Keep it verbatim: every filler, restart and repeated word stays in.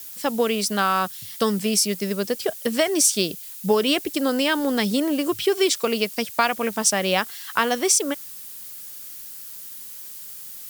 θα μπορείς να τον δεις ή οτιδήποτε τέτοιο. Δεν ισχύει. Μπορεί η επικοινωνία μου να γίνει λίγο πιο δύσκολη γιατί θα έχει πάρα πολύ φασαρία, αλλά δεν σημαίνει